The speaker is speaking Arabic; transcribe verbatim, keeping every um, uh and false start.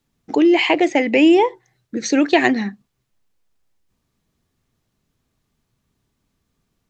كل حاجة سلبية بيفصلوكي عنها.